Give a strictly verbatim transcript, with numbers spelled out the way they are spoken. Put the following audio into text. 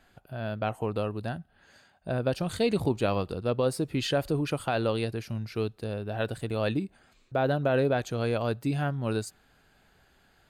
برخوردار بودن و چون خیلی خوب جواب داد و باعث پیشرفت هوش و خلاقیتشون شد در حد خیلی عالی، بعداً برای بچه‌های عادی هم مورد